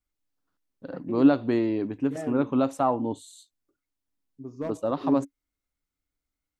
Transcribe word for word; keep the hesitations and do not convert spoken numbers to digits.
بيقول لك بي... بتلف اسكندريه جامد. كلها في ساعه ونص بالظبط. بصراحه. بس